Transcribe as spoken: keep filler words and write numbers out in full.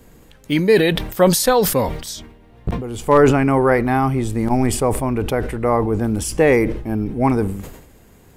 emitted from cell phones. But as far as I know right now, he's the only cell phone detector dog within the state, and one of the